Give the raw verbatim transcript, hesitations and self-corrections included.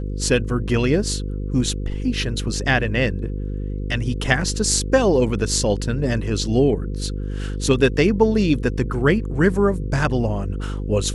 said Virgilius, whose patience was at an end, and he cast a spell over the Sultan and his lords, so that they believed that the great river of Babylon was